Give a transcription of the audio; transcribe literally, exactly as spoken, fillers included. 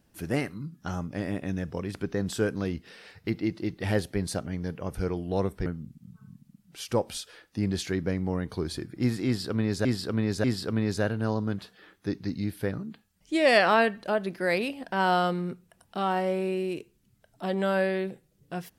for them um, and, and their bodies. But then certainly it, it, it has been something that I've heard a lot of people stops the industry being more inclusive. Is is I mean is that, is I mean is that, is I mean is that an element that, that you found? Yeah, I'd I'd agree. Um, I I know I've